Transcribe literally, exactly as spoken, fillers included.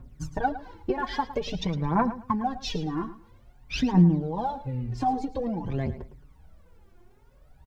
Era șapte și ceva, am luat cina și la nouă s-a auzit un urlet.